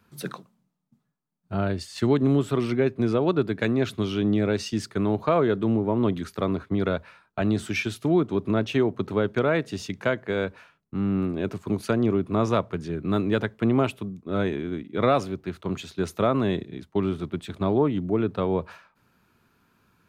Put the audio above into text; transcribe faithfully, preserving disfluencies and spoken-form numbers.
цикл. Сегодня мусоросжигательные заводы – это, конечно же, не российское ноу-хау. Я думаю, во многих странах мира они существуют. Вот на чей опыт вы опираетесь и как э, м, это функционирует на Западе? На, я так понимаю, что э, развитые, в том числе, страны используют эту технологию. Более того,